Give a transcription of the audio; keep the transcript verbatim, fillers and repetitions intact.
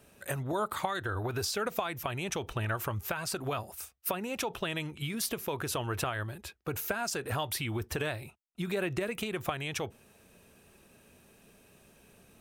and work harder with a certified financial planner from Facet Wealth. Financial planning used to focus on retirement, but Facet helps you with today. You get a dedicated financial